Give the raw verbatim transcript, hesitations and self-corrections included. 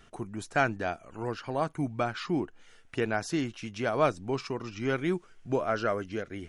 کوردستاندا ڕۆژهەڵات و باشوور پێناسەیەکی جیاواز بۆ شۆڕژێڕی و بۆ ئاژاوەجێڕی